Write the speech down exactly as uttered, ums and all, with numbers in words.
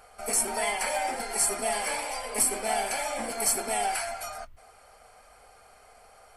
It's the bag, it's the bag, it's the bag, it's the bag.